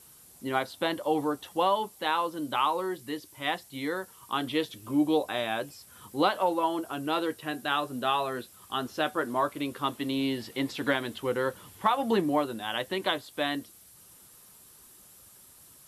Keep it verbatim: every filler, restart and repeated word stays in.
You know, I've spent over twelve thousand dollars this past year on just Google ads, let alone another ten thousand dollars on separate marketing companies, Instagram and Twitter. Probably more than that. I think I've spent